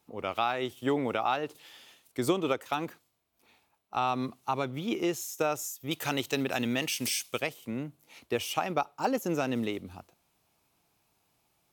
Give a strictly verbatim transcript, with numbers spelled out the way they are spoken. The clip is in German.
oder reich, jung oder alt, gesund oder krank. Ähm, aber wie ist das, wie kann ich denn mit einem Menschen sprechen, der scheinbar alles in seinem Leben hat?